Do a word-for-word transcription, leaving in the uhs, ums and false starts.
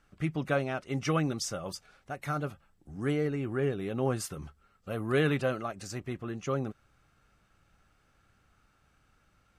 people going out, enjoying themselves, that kind of really, really annoys them. They really don't like to see people enjoying them.